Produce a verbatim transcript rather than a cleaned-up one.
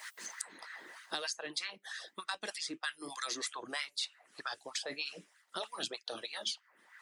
A l'estranger va participar en nombrosos torneigs i va aconseguir algunes victòries.